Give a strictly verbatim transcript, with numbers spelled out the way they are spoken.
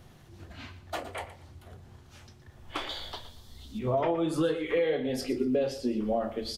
You always let your arrogance get the best of you, Marcus.